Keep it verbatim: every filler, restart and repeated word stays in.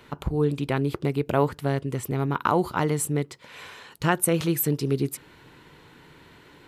abholen, die dann nicht mehr gebraucht werden. Das nehmen wir auch alles mit. Tatsächlich sind die Medizin